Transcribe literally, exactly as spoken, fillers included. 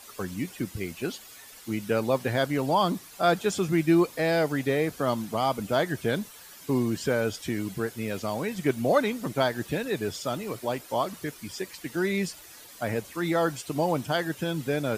or YouTube pages. We'd uh, love to have you along, uh, just as we do every day from Rob in Tigerton, who says to Brittany, as always, good morning from Tigerton. It is sunny with light fog, fifty-six degrees. I had three yards to mow in Tigerton, then a